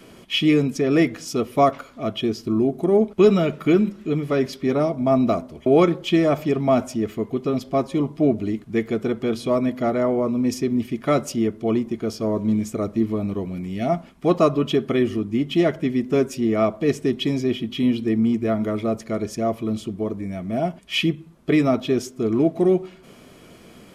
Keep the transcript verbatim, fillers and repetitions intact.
și înțeleg să fac acest lucru până când îmi va expira mandatul. Orice afirmație făcută în spațiul public de către persoane care au o anume semnificație politică sau administrativă în România pot aduce prejudicii activității a peste cincizeci și cinci de mii de angajați care se află în subordinea mea și prin acest lucru